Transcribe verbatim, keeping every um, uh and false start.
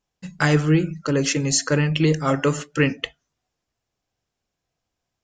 Ivory collection is currently out of print.